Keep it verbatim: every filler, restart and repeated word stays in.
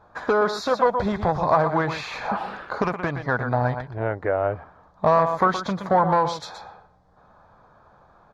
There are several people I wish could have been here tonight. Oh, God. Uh, first and foremost,